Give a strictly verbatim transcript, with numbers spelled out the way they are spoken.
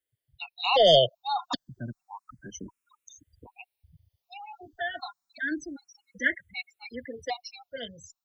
Oh. Onto my deck pics that you can send to your friends.